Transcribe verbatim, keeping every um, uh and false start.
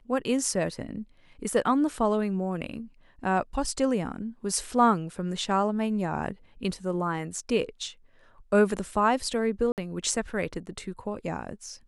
What is certain is that on the following morning, a postilion was flung from the Charlemagne yard into the Lion's Ditch, over the five-storey building which separated the two courtyards.